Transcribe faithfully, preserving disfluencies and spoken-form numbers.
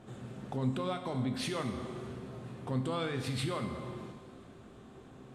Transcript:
con toda convicción, con toda decisión,